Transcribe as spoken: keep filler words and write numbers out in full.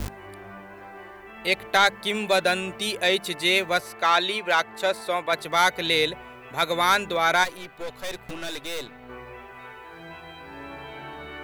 एकटा किंवदंती अछि जे वशकाली राक्षससँ बचबाक लेल भगवान द्वारा ई पोखरि खुनल गेल।